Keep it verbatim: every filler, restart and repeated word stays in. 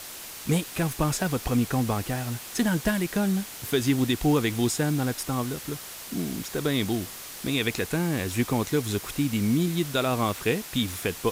Mais quand vous pensez à votre premier compte bancaire, tu sais, dans le temps à l'école, là, vous faisiez vos dépôts avec vos scènes dans la petite enveloppe. Là. Hum, c'était bien beau. Mais avec le temps, ce vieux compte-là vous a coûté des milliers de dollars en frais, puis vous ne faites pas